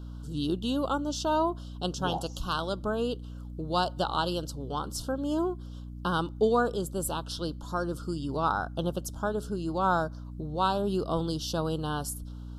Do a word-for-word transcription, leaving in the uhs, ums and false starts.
viewed you on the show and trying yes. to calibrate what the audience wants from you? Um, or is this actually part of who you are? And if it's part of who you are, why are you only showing us